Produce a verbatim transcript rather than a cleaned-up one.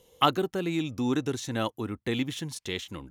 അഗർത്തലയിൽ ദൂരദർശന് ഒരു ടെലിവിഷൻ സ്റ്റേഷനുണ്ട്.